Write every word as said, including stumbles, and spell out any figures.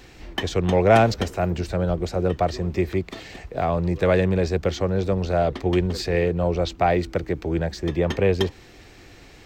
que són molt grans, que estan justament al costat del parc científic, on hi treballen milers de persones, doncs, eh, puguin ser nous espais perquè puguin accedir-hi empreses.